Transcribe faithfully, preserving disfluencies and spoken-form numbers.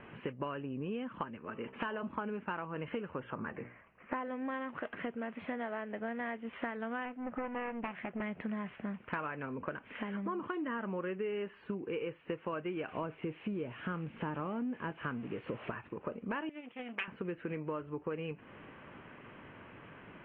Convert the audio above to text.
بالینی خانواده. سلام خانم فراهانی، خیلی خوش آمدید. سلام، منم خدمت شنوندگان عزیز سلام عرض میکنم، در خدمتتون هستم. تمنا میکنم. سلام. ما میخوایم در مورد سوء استفاده عاطفی همسران از همدیگه صحبت بکنیم. برای اینکه این بحث رو بتونیم باز بکنیم